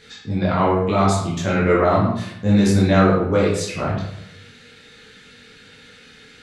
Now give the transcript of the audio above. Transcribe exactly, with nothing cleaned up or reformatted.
in the hourglass, you turn it around, then there's the narrow waist, right?